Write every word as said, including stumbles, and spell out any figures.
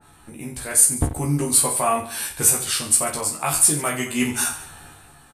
Interessenbekundungsverfahren. Das hat es schon zweitausendachtzehn mal gegeben.